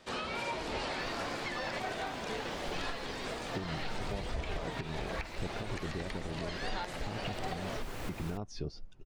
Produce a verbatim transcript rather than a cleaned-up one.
Im Vortrag der Berger Roman Vater Franz Ignatius